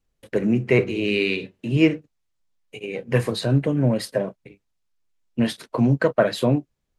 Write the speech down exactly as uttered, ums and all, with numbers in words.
permite eh, ir eh, reforzando nuestra, eh, nuestro, como un caparazón